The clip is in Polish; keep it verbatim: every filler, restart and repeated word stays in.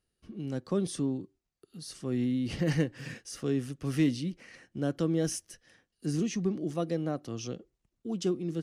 na końcu swojej, swojej wypowiedzi. Natomiast zwróciłbym uwagę na to, że udział inwestorów